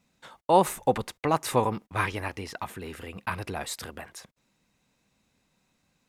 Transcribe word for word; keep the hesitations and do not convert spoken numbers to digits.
of op het platform waar je naar deze aflevering aan het luisteren bent.